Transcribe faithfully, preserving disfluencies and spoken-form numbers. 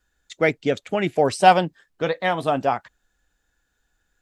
Great gifts twenty-four seven. Go to Amazon dot com.